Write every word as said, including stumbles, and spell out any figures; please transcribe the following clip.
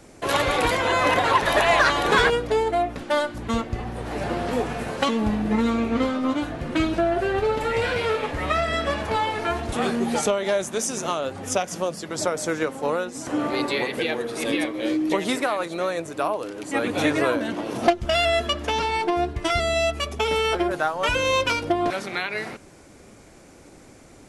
Sorry guys, this is uh, saxophone superstar Sergio Flores. I mean, dude, if you have, if you have, well, he's got like millions of dollars. Yeah, like, he's like. Have you heard that one? It doesn't matter.